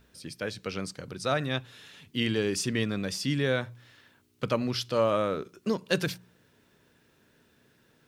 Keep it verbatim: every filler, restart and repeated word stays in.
Есть типа женское обрезание или семейное насилие, потому что, ну, это...